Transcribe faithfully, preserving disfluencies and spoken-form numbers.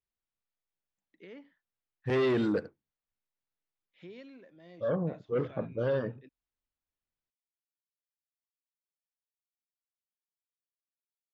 ايه؟ هيل. هيل، ماشي. اه، لا دول سؤال فعلا ال... حباية. ال...